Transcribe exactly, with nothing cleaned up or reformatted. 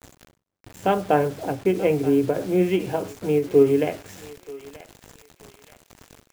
Sometimes I feel angry but music helps me to relax.